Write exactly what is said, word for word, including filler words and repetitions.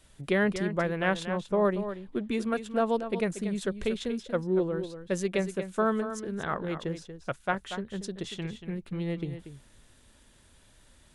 guaranteed by the national authority, would be as much leveled against the usurpations of rulers as against the ferments and outrages of faction and sedition in the community.